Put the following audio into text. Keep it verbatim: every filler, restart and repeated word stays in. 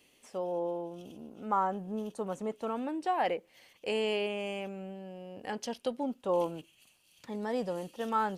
So, ma insomma si mettono a mangiare e mm, a un certo punto il marito mentre mangia